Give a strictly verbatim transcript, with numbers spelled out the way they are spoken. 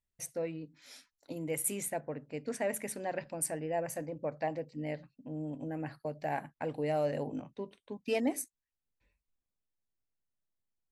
estoy indecisa porque tú sabes que es una responsabilidad bastante importante tener un- una mascota al cuidado de uno. ¿Tú, tú tienes?